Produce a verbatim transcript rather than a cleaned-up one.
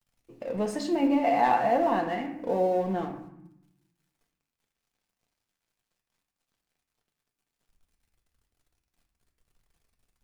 Vocês também é, é é lá, né? Ou não?